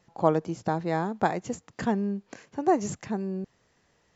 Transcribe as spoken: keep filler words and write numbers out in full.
quality stuff ya but I just can't sometimes I just can't